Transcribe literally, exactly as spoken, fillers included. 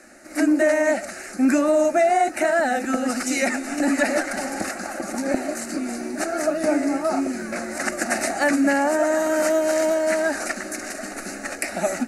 근데 고백하고 싶지 않나